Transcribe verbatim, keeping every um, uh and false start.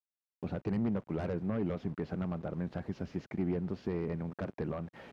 o sea, tienen binoculares, ¿no? Y luego se empiezan a mandar mensajes así escribiéndose en un cartelón.